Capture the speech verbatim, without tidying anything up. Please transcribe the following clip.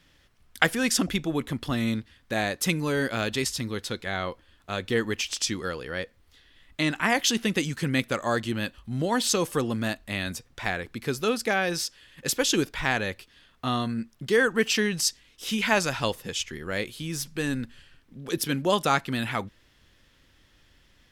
I feel like some people would complain that Tingler, uh, Jace Tingler took out uh, Garrett Richards too early, right? And I actually think that you can make that argument more so for Lamet and Paddock, because those guys, especially with Paddock, um, Garrett Richards, he has a health history, right? He's been, it's been well documented how